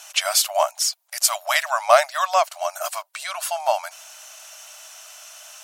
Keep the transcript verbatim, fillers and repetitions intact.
just once. It's a way to remind your loved one of a beautiful moment